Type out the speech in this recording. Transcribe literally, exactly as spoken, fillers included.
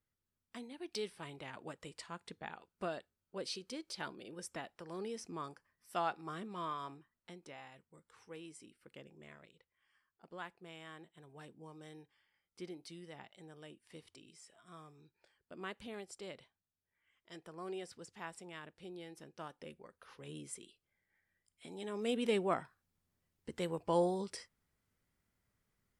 I never did find out what they talked about, but what she did tell me was that Thelonious Monk thought my mom and dad were crazy for getting married. A black man and a white woman didn't do that in the late fifties, um, but my parents did. And Thelonious was passing out opinions and thought they were crazy. And, you know, maybe they were, but they were bold